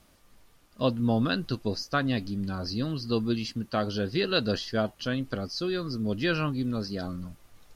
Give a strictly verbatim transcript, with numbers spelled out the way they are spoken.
Od momentu powstania gimnazjum zdobyliśmy także wiele doświadczeń, pracując z młodzieżą gimnazjalną.